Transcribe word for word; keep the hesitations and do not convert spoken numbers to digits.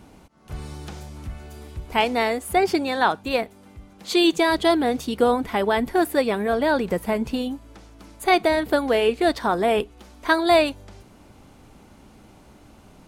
台南三十年老店是一家专门提供台湾特色羊肉料理的餐厅，菜单分为热炒类、汤类、